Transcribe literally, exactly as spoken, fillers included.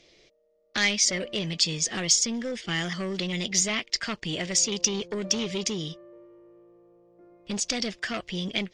I S O images are a single file holding an exact copy of a C D or D V D. Instead of copying and